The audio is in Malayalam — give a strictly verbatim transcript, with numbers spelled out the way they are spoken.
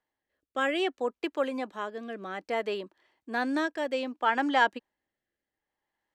പഴയ പൊട്ടിപ്പൊളിഞ്ഞ ഭാഗങ്ങൾ മാറ്റാതെയും നന്നാക്കാതെയും പണം ലാഭി